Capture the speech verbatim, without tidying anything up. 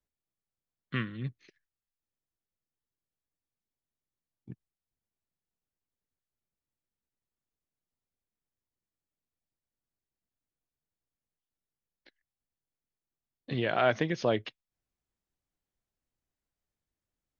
Mm. Yeah, I think it's like